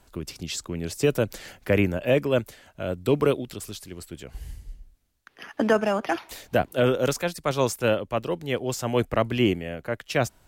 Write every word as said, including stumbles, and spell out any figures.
технического университета Карина Эгле. Доброе утро, слышите ли вы студию? Доброе утро. Да, расскажите, пожалуйста, подробнее о самой проблеме. Как часто